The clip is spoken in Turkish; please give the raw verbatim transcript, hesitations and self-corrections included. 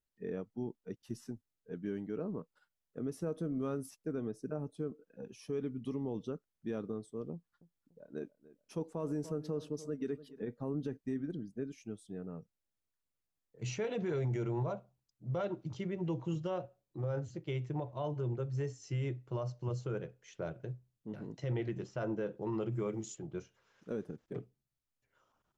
E, bu e, kesin e, bir öngörü ama ya mesela atıyorum mühendislikte de mesela atıyorum e, şöyle bir durum olacak bir yerden sonra. Yani çok fazla insan çalışmasına gerek e, kalmayacak diyebilir miyiz? Ne düşünüyorsun yani abi? E, şöyle bir öngörüm var. Ben iki bin dokuzda mühendislik eğitimi aldığımda bize C++'ı öğretmişlerdi. Hı Yani hı. temelidir. Sen de onları görmüşsündür. Evet, evet, gördüm.